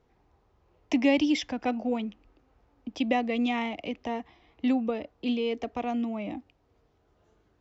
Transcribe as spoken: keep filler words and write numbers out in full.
Ты горишь как огонь, тебя гоняя это Люба или это паранойя?